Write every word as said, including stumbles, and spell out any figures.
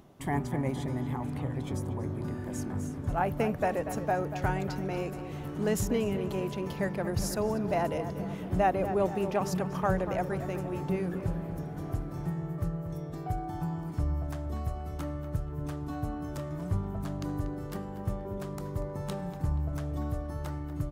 Transformation in healthcare is just the way we do business. But I think that it's about trying to make listening and engaging caregivers so embedded that it will be just a part of everything we do.